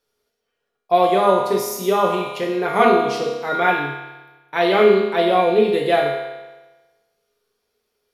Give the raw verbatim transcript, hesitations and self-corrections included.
آیات سیاهی که نهان میشد عمل، عیان عیانی دگر